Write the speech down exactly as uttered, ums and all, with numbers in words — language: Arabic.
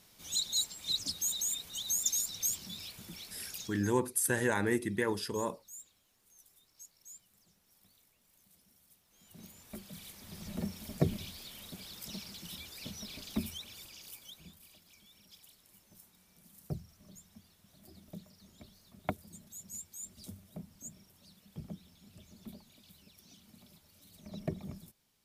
واللي هو بتسهل عملية البيع والشراء.